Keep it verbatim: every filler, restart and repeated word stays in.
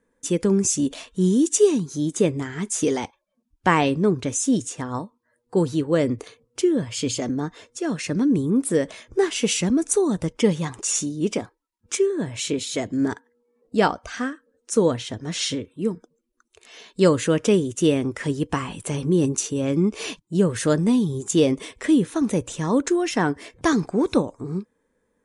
些东西一件一件拿起来，摆弄着细瞧，故意问这是什么，叫什么名字，那是什么做的，这样齐整，这是什么，要它做什么使用。又说这一件可以摆在面前，又说那一件可以放在条桌上当古董。